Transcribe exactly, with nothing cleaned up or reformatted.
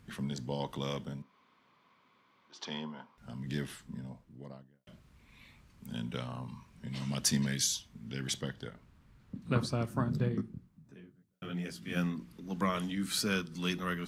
from this ball club and this team, and I'm gonna give, you know, what I got. And, um, you know, my teammates, they respect that. Left side front, Dave. Dave, on E S P N, LeBron, you've said late in the regular